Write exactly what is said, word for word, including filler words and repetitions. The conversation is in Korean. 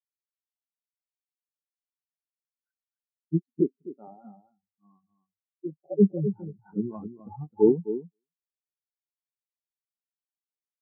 위치가 좀 다른 것 같기도 하고,